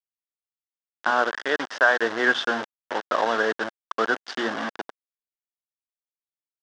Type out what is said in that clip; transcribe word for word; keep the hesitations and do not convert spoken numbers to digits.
Aan regeringszijde heersen, zoals we allemaal weten, corruptie en